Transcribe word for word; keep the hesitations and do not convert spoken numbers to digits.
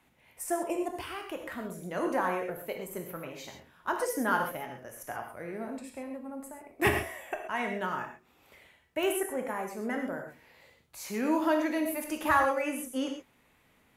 So in the packet comes no diet or fitness information. I'm just not a fan of this stuff. Are you understanding what I'm saying? I am not. Basically, guys, remember, two hundred fifty calories eat